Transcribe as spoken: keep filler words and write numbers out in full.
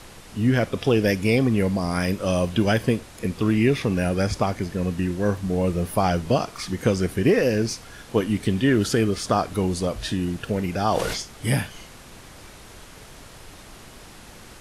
you have to play that game in your mind of, do I think in three years from now that stock is going to be worth more than five bucks? Because if it is, what you can do, say the stock goes up to twenty dollars. Yeah.